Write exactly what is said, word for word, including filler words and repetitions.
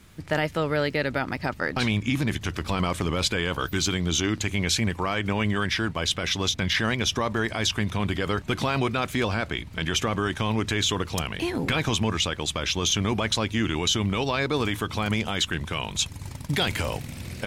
that I feel really good about my coverage. I mean, even if you took the climb out for the best day ever, visiting the zoo, taking a scenic ride, knowing you're insured by specialists, and sharing a strawberry ice cream cone together, the climb would not feel happy, and your strawberry cone would taste sort of clammy. Ew. Geico's motorcycle specialists who know bikes like you do assume no liability for clammy ice cream cones. Geico.